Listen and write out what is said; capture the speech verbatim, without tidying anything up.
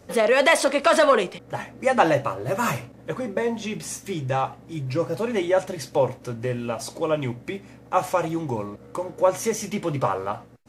Zero, e adesso che cosa volete? Dai, via dalle palle, vai! E qui Benji sfida i giocatori degli altri sport della scuola Newpie a fargli un gol, con qualsiasi tipo di palla.